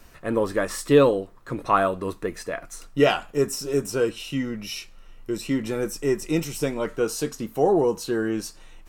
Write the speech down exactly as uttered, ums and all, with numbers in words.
and those guys still compiled those big stats. Yeah, it's it's a huge, it was huge, and it's it's interesting. Like the sixty-four World Series,